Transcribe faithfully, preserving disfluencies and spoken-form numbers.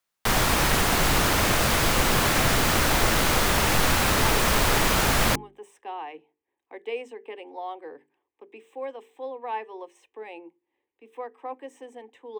With the sky, our days are getting longer, but before the full arrival of spring, before crocuses and tulips